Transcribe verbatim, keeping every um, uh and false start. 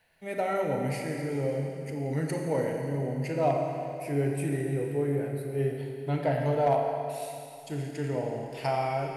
因为当然我们是这个，这我们是中国人，因为我们知道这个距离有多远，所以能感受到就是这种他